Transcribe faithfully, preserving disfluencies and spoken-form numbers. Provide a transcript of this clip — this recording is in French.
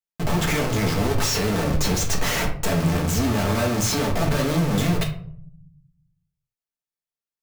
Coup de cœur du jour, c'est l'artiste Tabitha Zimmerman, ici en compagnie du